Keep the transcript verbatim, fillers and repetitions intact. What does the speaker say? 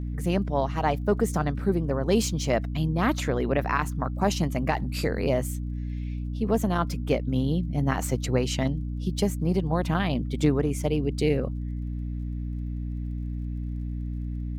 example, had I focused on improving the relationship, I naturally would have asked more questions and gotten curious. He wasn't out to get me in that situation. He just needed more time to do what he said he would do.